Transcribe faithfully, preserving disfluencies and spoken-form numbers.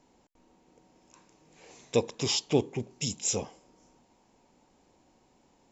так ты что тупица